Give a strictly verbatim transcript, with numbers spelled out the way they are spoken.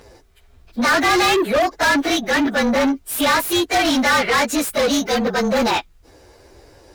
नागालैंड लोकतांत्रिक गठबंधन सियासी धड़ें दा राज्य स्तरी गठबंधन है।